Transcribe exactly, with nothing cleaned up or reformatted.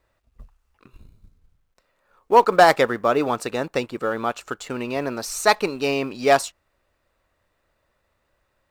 Welcome back, everybody. Once again, thank you very much for tuning in. In the second game, yes.